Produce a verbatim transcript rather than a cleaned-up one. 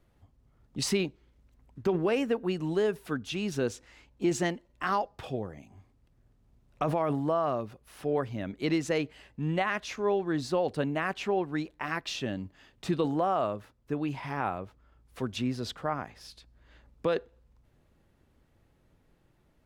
You see, the way that we live for Jesus is an outpouring of our love for him. It is a natural result, a natural reaction to the love that we have for Jesus Christ. But